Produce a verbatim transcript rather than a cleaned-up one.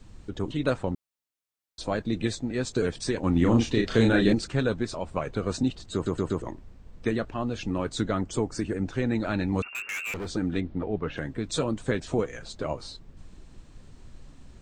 Torhüter vom Zweitligisten erster F C Union steht Trainer Jens Keller bis auf Weiteres nicht zur Verfügung. Der japanische Neuzugang zog sich im Training einen Muskelriss im linken Oberschenkel zu und fällt vorerst aus.